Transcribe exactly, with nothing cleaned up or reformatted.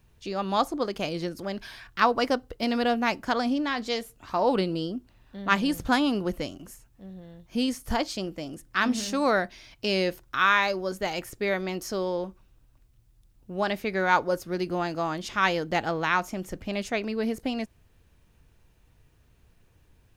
on multiple occasions when I would wake up in the middle of the night cuddling. He's not just holding me. Mm-hmm. Like, he's playing with things. Mm-hmm. He's touching things. I'm mm-hmm. sure if I was that experimental, want to figure out what's really going on child that allows him to penetrate me with his penis,